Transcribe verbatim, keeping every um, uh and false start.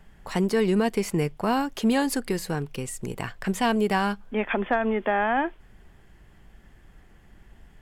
관절 류마티스 내과 김현숙 교수와 함께했습니다. 감사합니다. 네, 감사합니다.